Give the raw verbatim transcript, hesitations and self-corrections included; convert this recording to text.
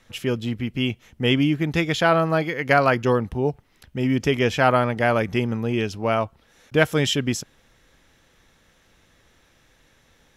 field G P P. Maybe you can take a shot on like a guy like Jordan Poole. Maybe you take a shot on a guy like Damon Lee as well. Definitely should be